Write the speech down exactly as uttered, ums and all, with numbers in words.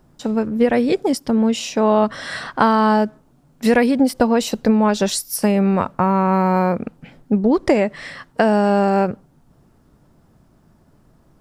Вірогідність, тому що а, вірогідність того, що ти можеш з цим а, бути, а,